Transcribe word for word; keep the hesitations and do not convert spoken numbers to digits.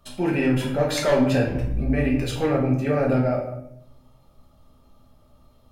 Purgi jooksul kaks kaugmiset ning meelitas kolme punkti joone taga